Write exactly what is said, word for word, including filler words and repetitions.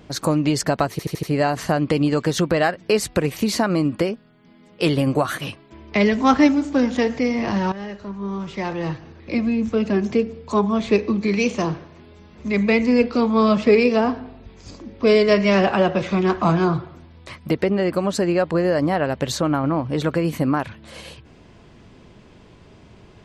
con discapacidad han tenido que superar es precisamente el lenguaje. El lenguaje es muy importante a la hora de cómo se habla. Es muy importante cómo se utiliza. Depende de cómo se diga, puede dañar a la persona o no. Depende de cómo se diga, puede dañar a la persona o no. Es lo que dice Mar.